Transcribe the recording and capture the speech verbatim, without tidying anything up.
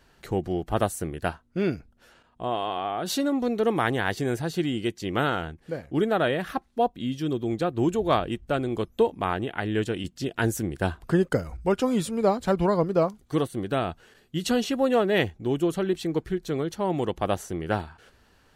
교부받았습니다. 음. 어, 아시는 분들은 많이 아시는 사실이겠지만 네. 우리나라에 합법 이주 노동자 노조가 있다는 것도 많이 알려져 있지 않습니다. 그러니까요. 멀쩡히 있습니다. 잘 돌아갑니다. 그렇습니다. 이천십오 년에 노조 설립신고 필증을 처음으로 받았습니다.